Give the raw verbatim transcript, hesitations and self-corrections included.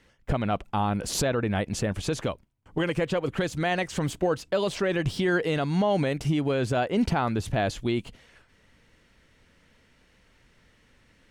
coming up on Saturday night in San Francisco. We're going to catch up with Chris Mannix from Sports Illustrated here in a moment. He was uh, in town this past week.